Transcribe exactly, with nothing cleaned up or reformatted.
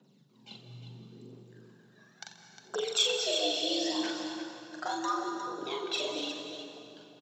Включи телевизор, канал эм ти ви.